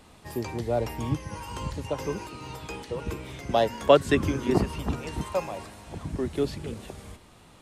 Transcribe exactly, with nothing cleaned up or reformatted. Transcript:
Esse lugar aqui, esses cachorros. Então, okay. Mas pode ser que um dia esse sítio nem exista mais. Porque é o seguinte,